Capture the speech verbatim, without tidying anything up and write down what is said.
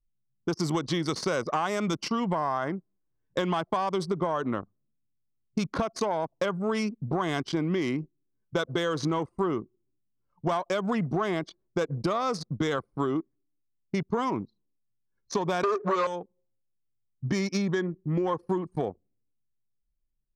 This is what Jesus says. I am the true vine, and my Father's the gardener. He cuts off every branch in me that bears no fruit, while every branch that does bear fruit, he prunes, so that it will be even more fruitful.